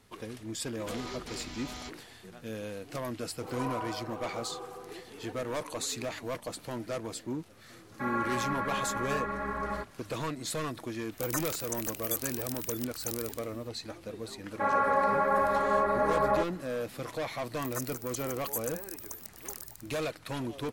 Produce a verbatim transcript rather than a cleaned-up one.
موسى ليواني حتى سيدي طبعا دستگاهين الرجيم بحث جبر ورقة السلاح ورقة ستانك در بسبو ورجيم بحث و بدهان انسان که برمیلا سروان دا برده اللي هم برمیلا سروان برانه دا سلاح در بس يندر وجود وقت ديان فرقة حفظان لهندر بازار رقاه گلک تانگ و توپ